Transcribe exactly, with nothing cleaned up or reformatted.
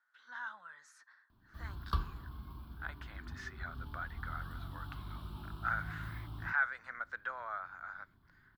Flowers. Thank you. I came to see how the bodyguard was working. Uh, having him at the door, uh,